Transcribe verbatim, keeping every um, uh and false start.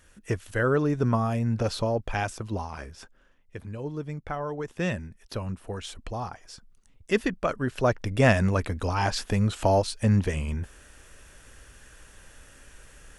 If verily the mind thus all passive lies, if no living power within its own force supplies, if it but reflect again like a glass things false and vain,